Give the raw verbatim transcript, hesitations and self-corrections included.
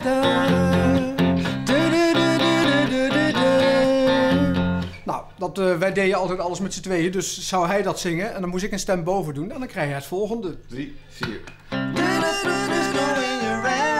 Nou, dat, uh, wij deden altijd alles met z'n tweeën, dus zou hij dat zingen en dan moest ik een stem boven doen en dan krijg je het volgende. Drie, vier.